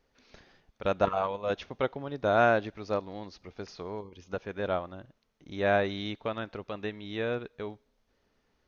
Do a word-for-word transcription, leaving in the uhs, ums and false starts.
para dar aula, tipo, para a comunidade, para os alunos, professores da federal, né? E aí, quando entrou pandemia, eu